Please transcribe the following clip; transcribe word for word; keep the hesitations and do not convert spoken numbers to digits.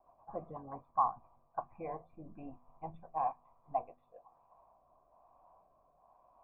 could in response appear to be interact negatively.